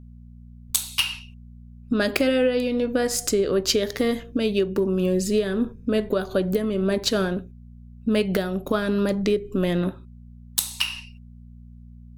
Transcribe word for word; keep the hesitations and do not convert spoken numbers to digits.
Makerere University ochike me yubu museum me gwako jami machon me gang kwan madit meno.